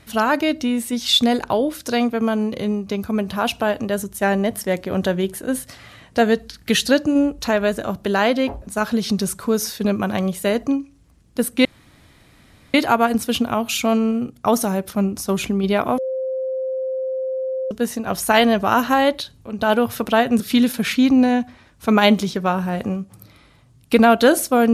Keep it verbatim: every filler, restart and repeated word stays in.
Frage, die sich schnell aufdrängt, wenn man in den Kommentarspalten der sozialen Netzwerke unterwegs ist. Da wird gestritten, teilweise auch beleidigt. Sachlichen Diskurs findet man eigentlich selten. Das gilt aber inzwischen auch schon außerhalb von Social Media auf. Ein bisschen auf seine Wahrheit und dadurch verbreiten viele verschiedene vermeintliche Wahrheiten. Genau das wollen